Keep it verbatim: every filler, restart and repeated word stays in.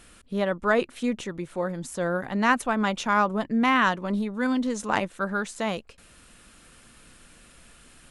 He had a bright future before him, sir, and that's why my child went mad when he ruined his life for her sake.